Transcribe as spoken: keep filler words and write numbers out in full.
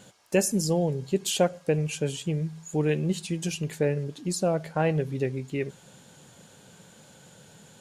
Dessen Sohn Yitzchak ben Chachim wurde in nichtjüdischen Quellen mit Isaak Heine wiedergegeben.